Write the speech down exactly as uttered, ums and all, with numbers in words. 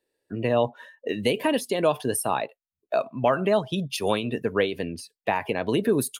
Martindale, they kind of stand off to the side. Uh, Martindale, he joined the Ravens back in, I believe it was